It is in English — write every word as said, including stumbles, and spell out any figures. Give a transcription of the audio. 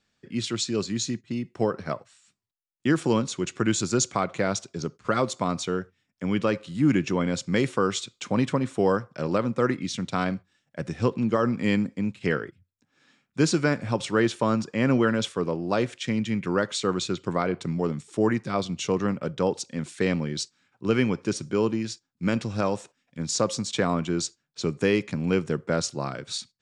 Easter Seals U C P Port Health. Earfluence, which produces this podcast, is a proud sponsor, and we'd like you to join us May first, twenty twenty-four at eleven thirty Eastern Time at the Hilton Garden Inn in Cary. This event helps raise funds and awareness for the life-changing direct services provided to more than forty thousand children, adults, and families living with disabilities, mental health, and substance challenges so they can live their best lives.